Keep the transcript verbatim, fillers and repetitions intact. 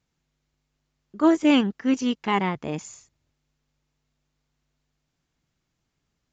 午前くじからです。